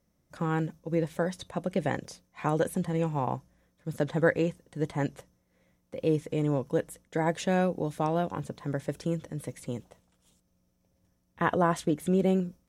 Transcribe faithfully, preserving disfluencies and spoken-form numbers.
Con will be the first public event held at Centennial Hall from September eighth to the tenth. The eighth annual Glitz Drag Show will follow on September fifteenth and sixteenth. At last week's meeting,